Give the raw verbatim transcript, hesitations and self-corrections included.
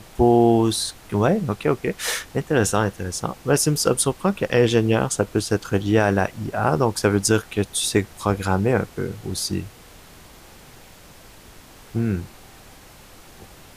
Pause. Ouais, ok, ok. Intéressant, intéressant. Ben, ça me, ça me surprend que ingénieur, ça peut être lié à la I A, donc ça veut dire que tu sais programmer un peu aussi. Hmm.